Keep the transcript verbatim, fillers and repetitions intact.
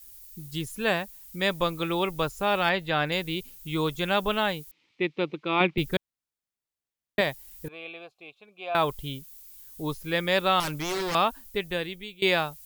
जिसलै में बैंगलोर बस्सा राहें जाने दी योजना बनाई ते तत्काल टिकट लेइयै रेलवे स्टेशन गेआ उठी, उसलै में र्‌हान बी होआ ते डरी बी गेआ।